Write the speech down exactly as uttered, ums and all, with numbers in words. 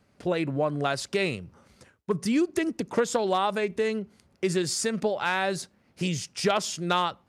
played one less game. But do you think the Chris Olave thing is as simple as he's just not